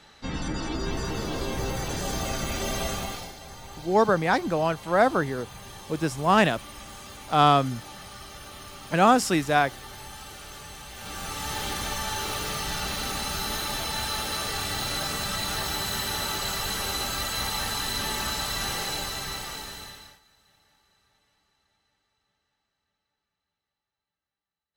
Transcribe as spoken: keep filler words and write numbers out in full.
Schwarber. I mean, I can go on forever here with this lineup. Um, and honestly, Zach,